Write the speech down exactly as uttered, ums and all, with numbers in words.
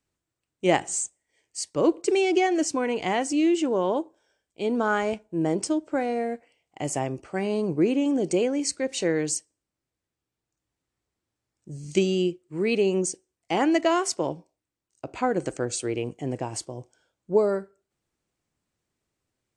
Yes, spoke to me again this morning as usual in my mental prayer as I'm praying, reading the daily scriptures. The readings and the gospel, a part of the first reading and the gospel, were